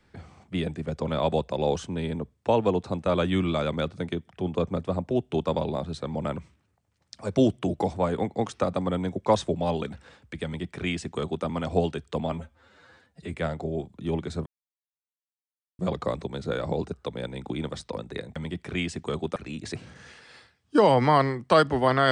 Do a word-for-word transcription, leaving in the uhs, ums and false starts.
vientivetoinen avotalous, niin palveluthan täällä jyllää ja meiltä jotenkin tuntuu, että meiltä vähän puuttuu tavallaan se semmoinen, vai puuttuuko, vai on, onko tämä tämmöinen niin kuin kasvumallin pikemminkin kriisi kuin joku tämmöinen holtittoman ikään kuin julkisen velkaantumisen ja holtittomien niin kuin investointien pikemminkin kriisi kuin joku kriisi? Joo, mä oon taipuvainen